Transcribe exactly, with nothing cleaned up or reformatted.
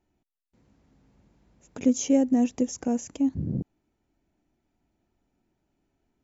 включи однажды в сказке